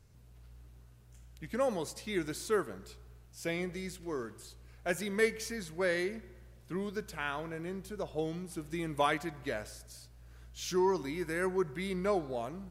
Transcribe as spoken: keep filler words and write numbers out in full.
You can almost hear the servant saying these words as he makes his way through the town and into the homes of the invited guests. Surely there would be no one